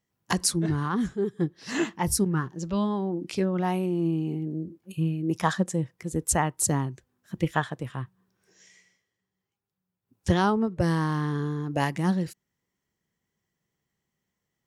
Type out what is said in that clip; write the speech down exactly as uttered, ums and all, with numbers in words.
עצומה, עצומה. אז בואו, כאילו אולי ניקח את זה כזה צעד צעד, חתיכה חתיכה. טראומה בהגה הרפואית.